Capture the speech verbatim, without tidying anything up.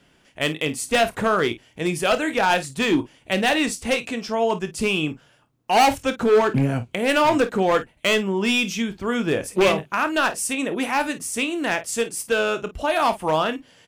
and, and Steph Curry and these other guys do, and that is take control of the team off the court yeah. and on the court and lead you through this. Well, and I'm not seeing it. We haven't seen that since the, the playoff run